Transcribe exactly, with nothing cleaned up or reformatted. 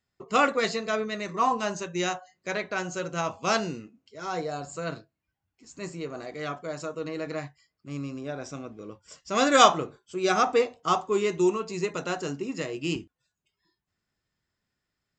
Third question का भी मैंने रॉन्ग आंसर दिया, करेक्ट आंसर था वन। क्या यार सर, किसने सीए बनाया? क्या आपको ऐसा तो नहीं लग रहा है? नहीं नहीं नहीं यार, ऐसा मत बोलो, समझ रहे हो आप लोग? सो यहाँ पे आपको ये दोनों चीजें पता चलती जाएगी।